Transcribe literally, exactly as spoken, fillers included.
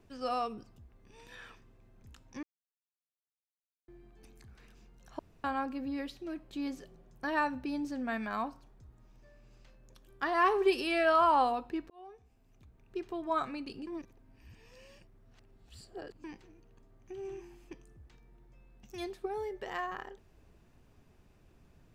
Sobs. Hold on, I'll give you your smoochies. I have beans in my mouth. I have to eat it all. People, people want me to eat. So, it's really bad.